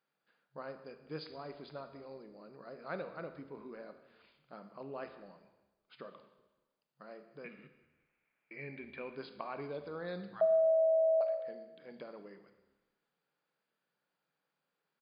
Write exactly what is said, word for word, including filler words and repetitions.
right? That this life is not the only one, right? I know I know people who have um, a lifelong struggle, right? That mm-hmm. end until this body that they're in, right. and and done away with.